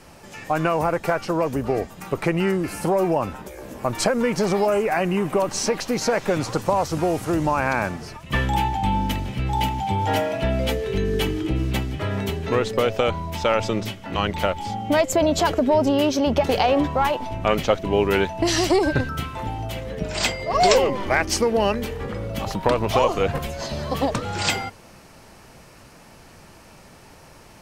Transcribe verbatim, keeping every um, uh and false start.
I know how to catch a rugby ball, but can you throw one? I'm ten metres away and you've got sixty seconds to pass the ball through my hands. Maurice Botha, Saracens, nine caps. Notice when you chuck the ball, do you usually get the aim right? I don't chuck the ball really. Boom, that's the one. I surprised myself oh. there.